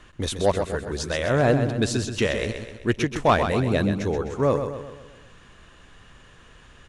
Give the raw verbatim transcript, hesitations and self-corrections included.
Miss Waterford was there, and Missus J, Richard Twining, and George Rowe.